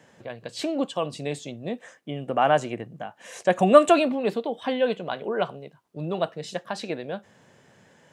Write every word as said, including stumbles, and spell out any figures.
그러니까 친구처럼 지낼 수 있는 인연도 많아지게 된다. 자, 건강적인 부분에서도 활력이 좀 많이 올라갑니다. 운동 같은 거 시작하시게 되면